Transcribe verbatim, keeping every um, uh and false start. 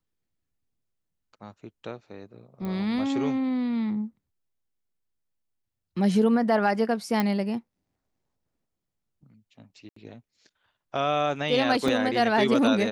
काफी टफ है ये तो। मशरूम। हम्म। मशरूम में दरवाजे कब से आने लगे? अच्छा ठीक है। आ, नहीं तेरे यार कोई मशरूम में आइडिया नहीं, तू ही दरवाजे बता होंगे। दे।